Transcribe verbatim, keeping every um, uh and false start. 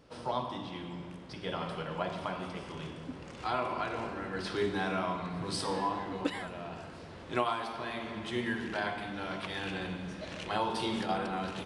prompted you to get on Twitter? Why did you finally take the lead? I don't, I don't remember tweeting that. Um, it was so long ago. But, uh, you know, I was playing juniors back in uh, Canada, and my whole team got it, and I was